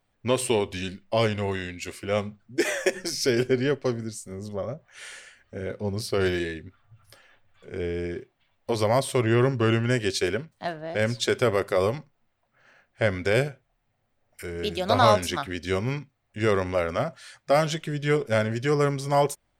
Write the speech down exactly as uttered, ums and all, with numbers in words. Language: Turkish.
Nasıl o değil? Aynı oyuncu falan şeyleri yapabilirsiniz bana. Ee, onu söyleyeyim. Ee, o zaman soruyorum bölümüne geçelim. Evet. Hem chat'e bakalım hem de e, daha altına. önceki videonun yorumlarına. Daha önceki video yani videolarımızın altına